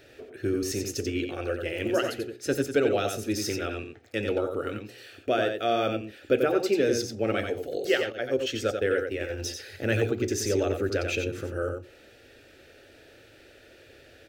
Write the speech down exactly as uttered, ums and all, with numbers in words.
who seems to be on their game. Right. Since, since it's been a while since we've seen them in the workroom. But um, but Valentina is one of my hopefuls. Yeah, I hope she's up there at the end. And I hope we get to see a lot of redemption from her.